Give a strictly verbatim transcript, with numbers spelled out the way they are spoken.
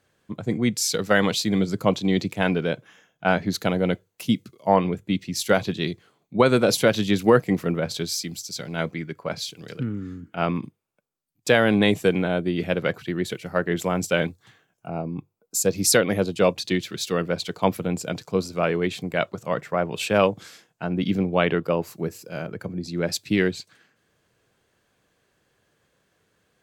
I think we'd sort of very much seen him as the continuity candidate uh, who's kind of going to keep on with B P's strategy. Whether that strategy is working for investors seems to sort of now be the question, really. Mm. Um, Darren Nathan, uh, the head of equity research at Hargreaves Lansdown, um, said he certainly has a job to do to restore investor confidence and to close the valuation gap with arch rival Shell and the even wider gulf with uh, the company's U S peers.